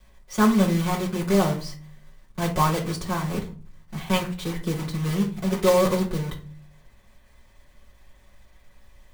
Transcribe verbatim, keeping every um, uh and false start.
Somebody handed me gloves. My bonnet was tied, a handkerchief given to me, and the door opened.